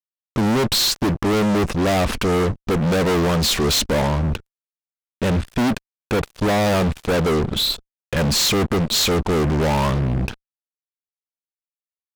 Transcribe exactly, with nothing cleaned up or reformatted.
the lips that brim with laughter but never once respond, and feet that fly on feathers and serpent-circled wand.